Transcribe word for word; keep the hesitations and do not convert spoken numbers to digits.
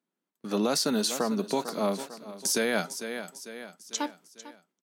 The lesson is from the book of Isaiah,